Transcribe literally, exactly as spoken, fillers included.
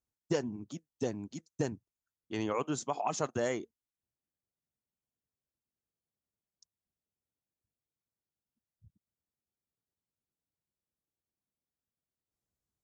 جدا جدا جدا، يعني يقعدوا يسبحوا عشر دقائق.